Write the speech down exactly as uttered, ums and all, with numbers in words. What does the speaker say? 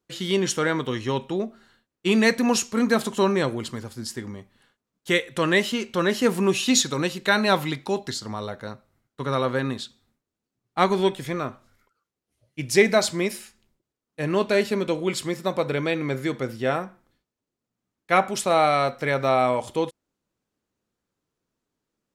έχει γίνει ιστορία με το γιο του, είναι έτοιμος πριν την αυτοκτονία ο Will Smith αυτή τη στιγμή. Και τον έχει, τον έχει ευνουχίσει, τον έχει κάνει αυλικό της, ρε μαλάκα. Το καταλαβαίνεις? Άκου εδώ και φίνα. Η Jada Smith, ενώ τα είχε με τον Will Smith, ήταν παντρεμένη με δύο παιδιά, κάπου στα τριάντα οκτώ